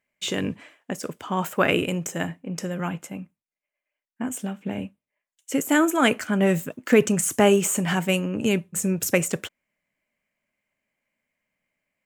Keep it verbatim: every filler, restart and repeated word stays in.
a sort of pathway into, into the writing. That's lovely. So it sounds like kind of creating space and having, you know, some space to play.